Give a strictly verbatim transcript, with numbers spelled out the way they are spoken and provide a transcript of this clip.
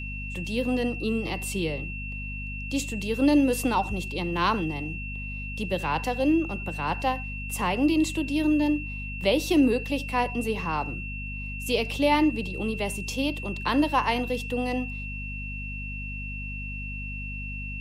Studierenden ihnen erzählen. Die Studierenden müssen auch nicht ihren Namen nennen. Die Beraterinnen und Berater zeigen den Studierenden, welche Möglichkeiten sie haben. Sie erklären, wie die Universität und andere Einrichtungen